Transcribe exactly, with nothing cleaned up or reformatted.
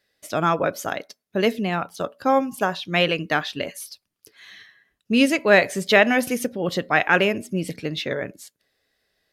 on our website, polyphonyarts.com slash mailing dash list. Music Works is generously supported by Allianz Musical Insurance.